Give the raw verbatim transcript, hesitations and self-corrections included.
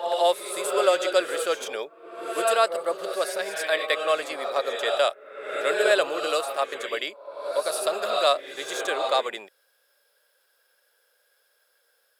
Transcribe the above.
Of seismological రీసెర్చ్ను Gujarat ప్రభుత్వ science and technology విభాగం చేత రెండు వేల మూడులో స్థాపించబడి ఒక సంఘంగా రిజిస్టరు కాబడింది.